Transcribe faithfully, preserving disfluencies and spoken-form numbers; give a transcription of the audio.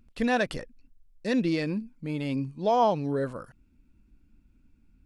Connecticut. Indian, meaning long river.